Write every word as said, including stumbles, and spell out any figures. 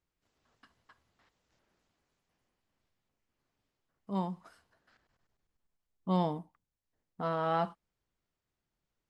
어, 어. 아,